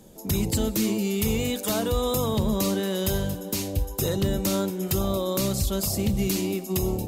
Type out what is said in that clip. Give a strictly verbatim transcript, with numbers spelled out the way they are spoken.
بی تو بی قراره، دل من راست رسیدی بود.